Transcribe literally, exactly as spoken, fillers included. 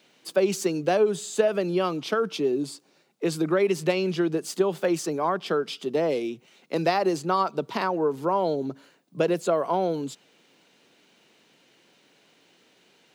facing those seven young churches is the greatest danger that's still facing our church today. And that is not the power of Rome, but it's our own.